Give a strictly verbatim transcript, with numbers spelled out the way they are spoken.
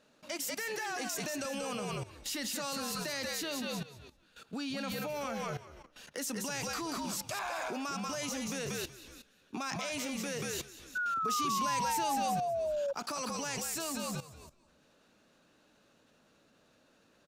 Extendo, extendo on them. Shit tall as that too. We in a foreign. It's a black coupe with my blazing bitch, my Asian bitch, but she black too. I call her Black Sue.